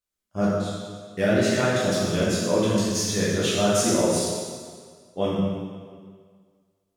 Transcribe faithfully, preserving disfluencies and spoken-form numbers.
Hat Ehrlichkeit, Transparenz und Authentizität, das strahlt sie aus. Und